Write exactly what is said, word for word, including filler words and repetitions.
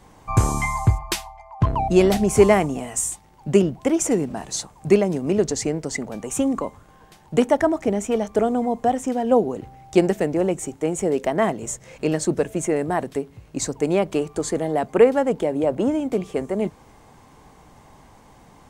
Y en las misceláneas del trece de marzo del año mil ochocientos cincuenta y cinco, destacamos que nacía el astrónomo Percival Lowell, quien defendió la existencia de canales en la superficie de Marte y sostenía que estos eran la prueba de que había vida inteligente en el